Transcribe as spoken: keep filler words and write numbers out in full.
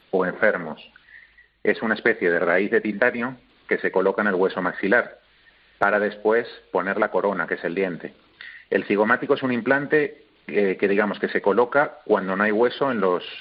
o enfermos. Es una especie de raíz de titanio que se coloca en el hueso maxilar para después poner la corona, que es el diente. El cigomático es un implante eh, que digamos que se coloca cuando no hay hueso en los